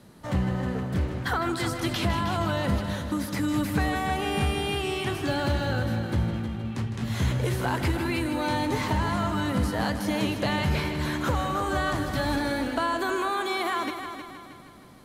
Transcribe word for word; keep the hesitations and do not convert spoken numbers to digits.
I'm just a coward who's too afraid of love. If I could rewind hours, I'd take back